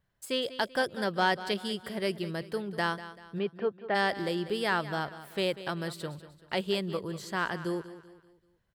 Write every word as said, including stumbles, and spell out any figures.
ꯃꯁꯤ ꯑꯀꯛꯅꯕ ꯆꯍꯤ ꯈꯔꯒꯤ ꯃꯇꯨꯡꯗ ꯃꯤꯠꯊꯨꯞꯇ ꯂꯩꯕ ꯌꯥꯕ ꯐꯦꯠ ꯑꯃꯁꯨꯡ ꯑꯍꯦꯟꯕ ꯎꯟꯁꯥ ꯑꯗꯨ